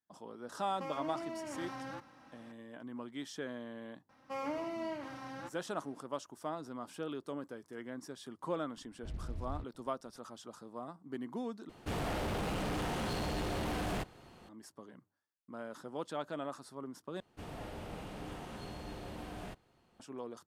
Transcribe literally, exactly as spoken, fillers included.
אחורה. זה אחד, ברמה הכי בסיסית, אני מרגיש שזה שאנחנו חברה שקופה, זה מאפשר לרתום את האינטליגנציה של כל האנשים שיש בחברה, לטובת ההצלחה של החברה, בניגוד המספרים. בחברות שרק כאן הלך חשופה למספרים, משהו לא הולך טוב.